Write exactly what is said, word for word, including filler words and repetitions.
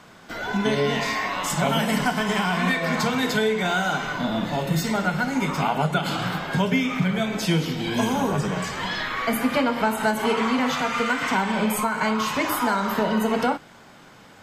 근데 네. 아니 아니야. 근데 그 전에 저희가 어. 어, 도시마다 하는 게 있잖아. 아 맞다. 더비 별명 지어주기. Oh. 맞아 맞아. Es gibt ja noch was, was wir in jeder Stadt gemacht haben, und zwar einen Spitznamen für unsere Dogs.